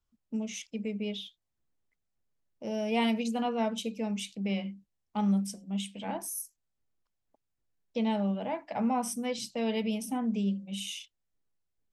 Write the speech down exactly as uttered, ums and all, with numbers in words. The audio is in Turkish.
gibi bir e, yani vicdan azabı çekiyormuş gibi anlatılmış biraz genel olarak ama aslında işte öyle bir insan değilmiş.